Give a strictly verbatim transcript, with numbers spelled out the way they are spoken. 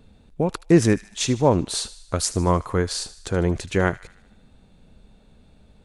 "What is it she wants?" asked the Marquis, turning to Jack.